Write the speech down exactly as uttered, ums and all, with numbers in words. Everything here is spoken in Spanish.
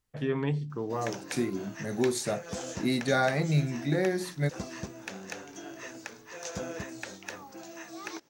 aquí en México, wow. Sí, me gusta. Y ya en inglés me